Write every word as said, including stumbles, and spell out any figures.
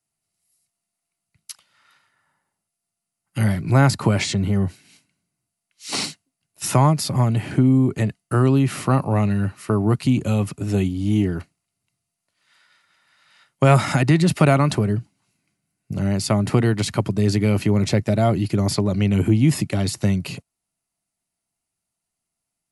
All right, last question here. Thoughts on who an early front runner for Rookie of the Year? Well, I did just put out on Twitter. All right, so on Twitter just a couple days ago, if you want to check that out, you can also let me know who you th- guys think